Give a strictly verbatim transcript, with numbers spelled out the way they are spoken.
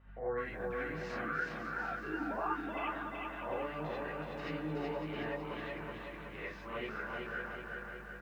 or even reasons. Owing to the is labor.